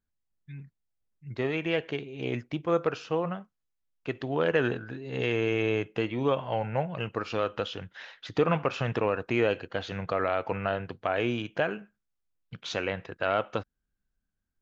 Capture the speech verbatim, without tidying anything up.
Mm, Yo diría que el tipo de persona que tú eres de- de- eh, te ayuda o no en el proceso de adaptación. Si tú eres una persona introvertida que casi nunca habla con nadie en tu país y tal, excelente, te adaptas